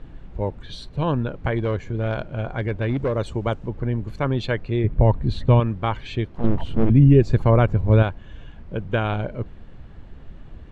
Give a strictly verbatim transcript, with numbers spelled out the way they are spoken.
پاکستان پیدا شده اگر در این باره صحبت بکنیم، گفتم میشه که پاکستان بخش قنصلی سفارت خود در